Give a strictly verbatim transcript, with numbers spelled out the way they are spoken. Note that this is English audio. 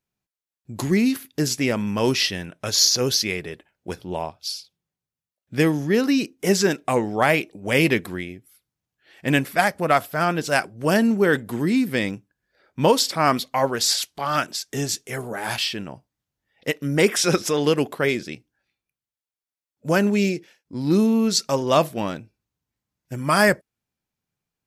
Grief is the emotion associated with loss. There really isn't a right way to grieve. And in fact, what I found is that when we're grieving, most times our response is irrational. It makes us a little crazy. When we lose a loved one, in my